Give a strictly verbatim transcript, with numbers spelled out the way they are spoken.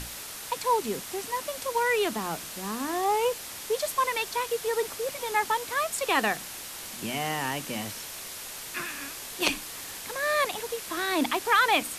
I told you, there's nothing to worry about, right? We just want to make Jackie feel included in our fun times together. Yeah, I guess. Come on, it'll be fine, I promise.